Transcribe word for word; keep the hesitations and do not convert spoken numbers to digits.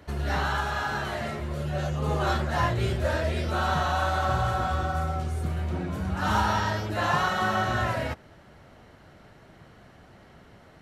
Uang tak diterima.